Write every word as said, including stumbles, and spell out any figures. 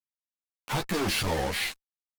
Hackelsschorsch